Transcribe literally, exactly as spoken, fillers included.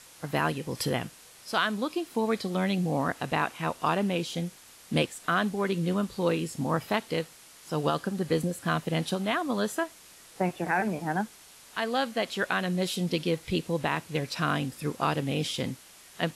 are valuable to them. So I'm looking forward to learning more about how automation makes onboarding new employees more effective. So welcome to Business Confidential now, Melissa. Thanks for having me, Hannah. I love that you're on a mission to give people back their time through automation.